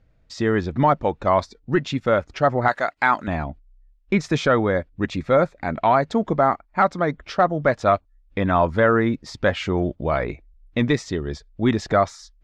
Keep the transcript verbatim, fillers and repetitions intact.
series of my podcast, Richie Firth Travel Hacker, out now. It's the show where Richie Firth and I talk about how to make travel better in our very special way. In this series, we discuss